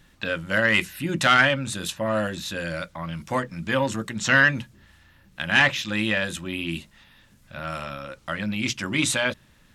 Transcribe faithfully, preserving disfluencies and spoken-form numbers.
The very few times, as far as uh, on important bills were concerned, and actually as we uh, are in the Easter recess,